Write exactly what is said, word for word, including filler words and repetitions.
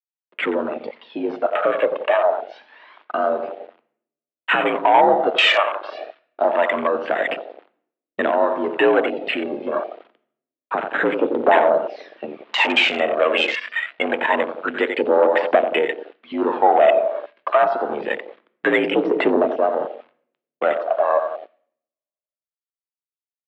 to romantic. He is the perfect balance of having all of the chops of like a Mozart and all of the ability to, you know, have perfect balance and tension and release in the kind of predictable, expected, beautiful way. Classical music. But then he takes it to the next level, where it's about